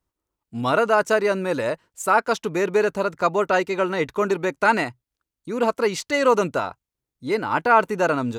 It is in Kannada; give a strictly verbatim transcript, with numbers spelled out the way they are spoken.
ಮರದ್ ಆಚಾರಿ ಅಂದ್ಮೇಲೆ ಸಾಕಷ್ಟು ಬೇರ್ಬೇರೆ ಥರದ್ ಕಬೋರ್ಡ್ ಆಯ್ಕೆಗಳ್ನ ಇಟ್ಕೊಂಡಿರ್ಬೇಕ್ ತಾನೇ! ಇವ್ರ್ ಹತ್ರ ಇಷ್ಟೇ ಇರೋದಂತಾ? ಏನ್ ಆಟ ಆಡ್ತಿದಾರಾ ನಮ್ ಜೊತೆ?!